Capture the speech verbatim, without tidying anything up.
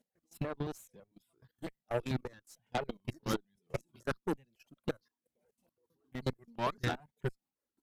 Servus, servus. Aurelberts, hallo. Wie sagt man denn in Stuttgart? Wie mit guten Morgen? Ja,